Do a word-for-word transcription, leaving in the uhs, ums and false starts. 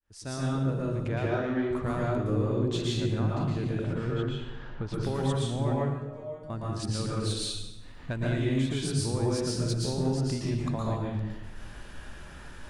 The sound of the gathering crowd below, which he had not heeded at first, was forced more on his notice, and the anxious voice of his old deacon calling,